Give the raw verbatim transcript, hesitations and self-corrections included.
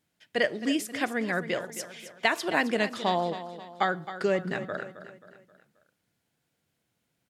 but at least covering our bills. That's what I'm going to call our good number.